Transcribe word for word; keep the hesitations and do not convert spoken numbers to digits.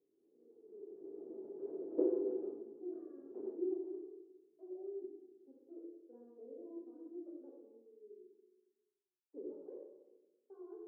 Nhưng mà nhá, em ơi, thật sự là cái có những cái vận động kiểu rộng ấy, to á,